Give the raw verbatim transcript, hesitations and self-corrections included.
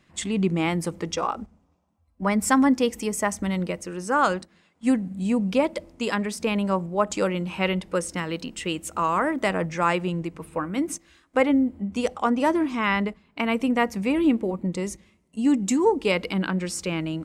actually demands of the job. When someone takes the assessment and gets a result, you, you get the understanding of what your inherent personality traits are that are driving the performance. But in the, on the other hand, and I think that's very important, is you do get an understanding